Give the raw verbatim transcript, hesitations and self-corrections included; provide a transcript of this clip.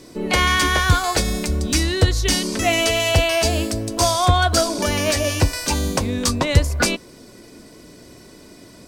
Now you should pay for the way you missed me.